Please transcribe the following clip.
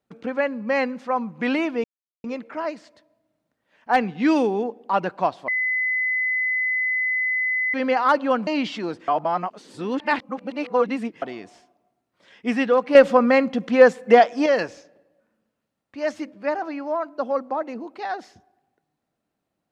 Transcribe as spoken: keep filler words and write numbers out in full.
prevent men from believing in Christ. And you are the cause for it. We may argue on issues. Is it okay for men to pierce their ears? Pierce it wherever you want, the whole body. Who cares?